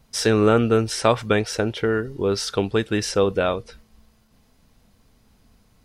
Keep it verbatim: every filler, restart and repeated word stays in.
Soon London's South Bank Centre was completely sold out.